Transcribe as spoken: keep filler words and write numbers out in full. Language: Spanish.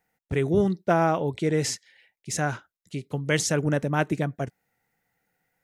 pregunta o quieres quizás que converse alguna temática en particular.